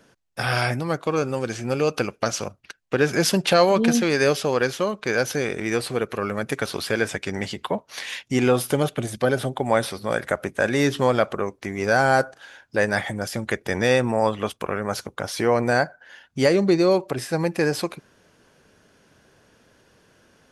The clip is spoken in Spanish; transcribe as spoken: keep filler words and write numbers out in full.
Ay, no me acuerdo del nombre, si no luego te lo paso. Pero es, es un chavo que hace Mm. videos sobre eso, que hace videos sobre problemáticas sociales aquí en México. Y los temas principales son como esos, ¿no? El capitalismo, la productividad, la enajenación que tenemos, los problemas que ocasiona. Y hay un video precisamente de eso